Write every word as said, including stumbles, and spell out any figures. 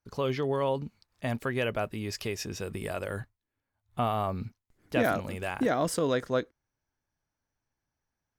the Clojure world and forget about the use cases of the other. Um, definitely yeah, that. Yeah. Also, like like